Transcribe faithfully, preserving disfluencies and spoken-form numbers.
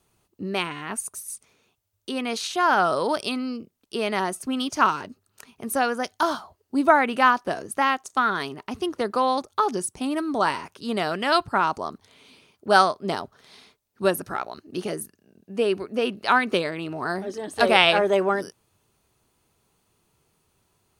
masks in a show in in uh, Sweeney Todd. And so I was like, oh, we've already got those. That's fine. I think they're gold. I'll just paint them black. You know, no problem. Well, no, it was a problem because they they aren't there anymore. I was going to say, okay. Or they weren't.